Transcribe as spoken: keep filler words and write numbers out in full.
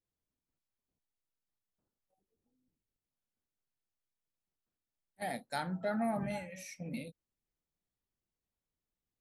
হ্যাঁ, গান টানও আমি শুনি।